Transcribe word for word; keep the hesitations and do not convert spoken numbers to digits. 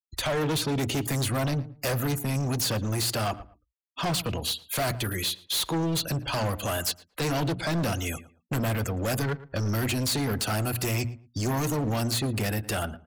tirelessly to keep things running, everything would suddenly stop. Hospitals, factories, schools, and power plants, they all depend on you. No matter the weather, emergency, or time of day, you're the ones who get it done.